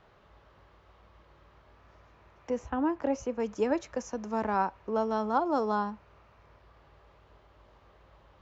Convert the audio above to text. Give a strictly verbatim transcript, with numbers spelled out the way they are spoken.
ты самая красивая девочка со двора ла ла ла ла ла